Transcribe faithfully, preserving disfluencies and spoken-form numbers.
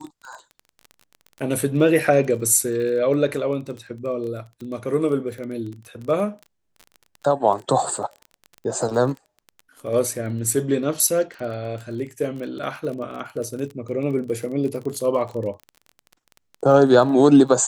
انا في دماغي حاجة، بس اقول لك الاول انت بتحبها ولا لا. المكرونة بالبشاميل بتحبها؟ طبعا تحفة. يا سلام. خلاص يا عم، سيب لي نفسك، هخليك تعمل احلى ما احلى صينية مكرونة بالبشاميل اللي تاكل صوابعك وراها. طيب يا عم قول لي بس.